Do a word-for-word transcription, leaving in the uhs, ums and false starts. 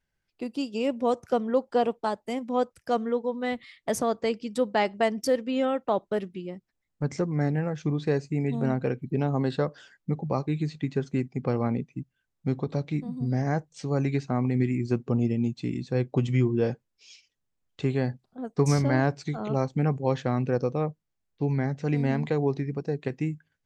क्योंकि ये बहुत कम लोग कर पाते हैं, बहुत कम लोगों में ऐसा होता है कि जो बैक बेंचर भी है और टॉपर भी है। मतलब मैंने ना शुरू से ऐसी इमेज बना हम्म। कर रखी थी ना हमेशा, मेरे को बाकी किसी टीचर्स की इतनी परवाह नहीं थी। मेरे को था कि हम्म। मैथ्स वाली के सामने मेरी इज्जत बनी रहनी चाहिए चाहे कुछ भी हो जाए। ठीक है। तो मैं अच्छा। मैथ्स की हाँ। क्लास में ना बहुत शांत रहता था। तो मैथ्स वाली मैम हम्म। क्या बोलती थी पता है, कहती